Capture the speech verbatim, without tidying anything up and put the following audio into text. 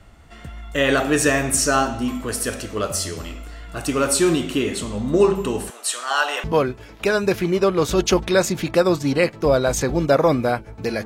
è la presenza di queste articolazioni. Articolazioni che sono molto funzionali. Quedan definidos los ocho clasificados directo a la segunda ronda de la